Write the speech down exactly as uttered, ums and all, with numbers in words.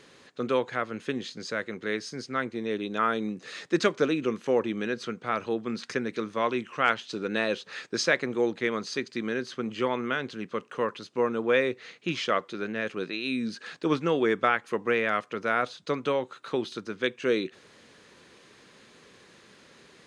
Dundalk haven't finished in second place since nineteen eighty-nine. They took the lead on forty minutes when Pat Hoban's clinical volley crashed to the net. The second goal came on sixty minutes when John Mantony put Curtis Byrne away. He shot to the net with ease. There was no way back for Bray after that. Dundalk coasted the victory.